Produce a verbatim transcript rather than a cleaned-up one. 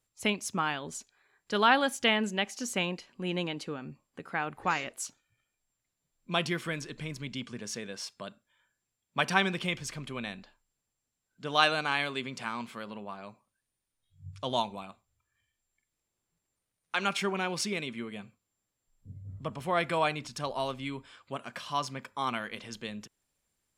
Saint smiles. Delilah stands next to Saint, leaning into him. The crowd quiets. My dear friends, it pains me deeply to say this, but my time in the camp has come to an end. Delilah and I are leaving town for a little while. A long while. I'm not sure when I will see any of you again. But before I go, I need to tell all of you what a cosmic honor it has been to